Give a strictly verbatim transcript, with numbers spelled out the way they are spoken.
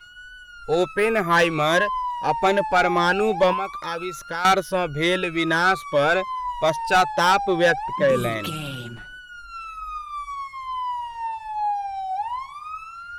Oppenheimer अपन परमाणु बमक आविष्कार सँ भेल विनाश पर पश्चाताप व्यक्त कयलनि।